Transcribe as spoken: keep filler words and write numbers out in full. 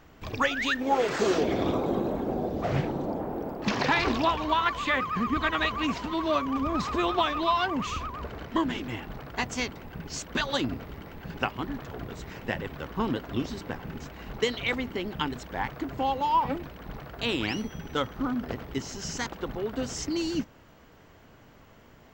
Raging whirlpool. Hank won't watch it. You're gonna make me spill my, spill my lunch. Mermaid Man, that's it. Spilling. The hunter told us that if the hermit loses balance, then everything on its back could fall off. And the hermit is susceptible to sneeze.